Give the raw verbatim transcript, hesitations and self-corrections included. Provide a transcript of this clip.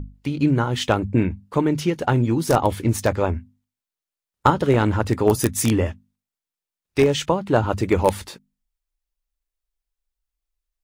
die ihm nahestanden, kommentiert ein User auf Instagram. Adrian hatte große Ziele. Der Sportler hatte gehofft,